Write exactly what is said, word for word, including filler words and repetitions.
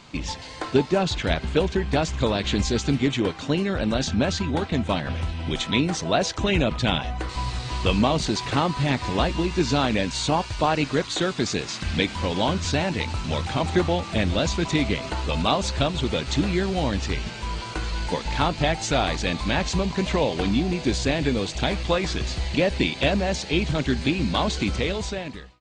The Dust Trap Filter Dust Collection System gives you a cleaner and less messy work environment, which means less cleanup time. The Mouse's compact, lightweight design and soft body grip surfaces make prolonged sanding more comfortable and less fatiguing. The Mouse comes with a two-year warranty. For compact size and maximum control when you need to sand in those tight places, get the M S eight hundred B Mouse Detail Sander.